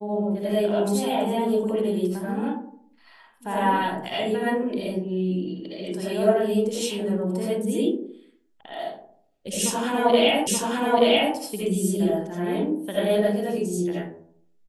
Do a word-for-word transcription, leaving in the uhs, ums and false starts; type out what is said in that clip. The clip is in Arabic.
وكده يبقى مش عايزين كل بيت، فاهمة؟ فتقريبا ال- الطيارة اللي هي بتشحن الروبوتات دي، الشحنة وقعت الشحنة وقعت في جزيرة، تمام، في غابة كده في جزيرة.